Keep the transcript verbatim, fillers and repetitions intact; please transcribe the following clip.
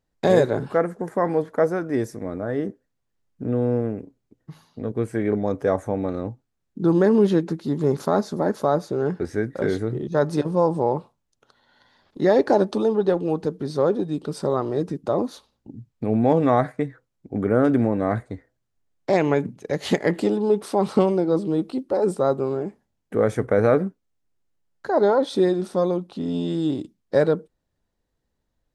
E aí o Era. cara ficou famoso por causa disso, mano. Aí não, não conseguiu manter a fama, não. Do mesmo jeito que vem fácil, vai fácil, né? Com Acho certeza. que já dizia vovó. E aí, cara, tu lembra de algum outro episódio de cancelamento e tal? O Monark, o grande Monark. É, mas é que, é que ele meio que falou um negócio meio que pesado, né? Tu acha pesado? Cara, eu achei, ele falou que era